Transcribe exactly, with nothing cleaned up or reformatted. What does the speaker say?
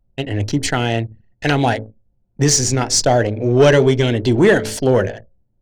And, and I keep trying. And I'm like, this is not starting. What are we going to do? We're in Florida.